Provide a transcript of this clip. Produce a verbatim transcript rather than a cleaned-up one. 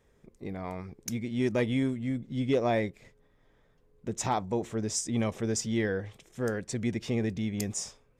you know, you you like you you you get like the top vote for this, you know, for this year for to be the king of the deviants.